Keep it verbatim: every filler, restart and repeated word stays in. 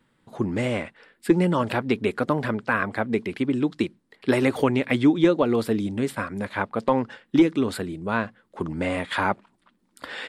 คุณแม่ซึ่งแน่นอนครับเด็กๆก็ต้องทำตามครับเด็กๆที่เป็นลูกติดหลายๆคนเนี่ยอายุเยอะกว่าโรซาลีนด้วยซ้ำนะครับก็ต้องเรียกโรซาลีนว่าคุณแม่ครับ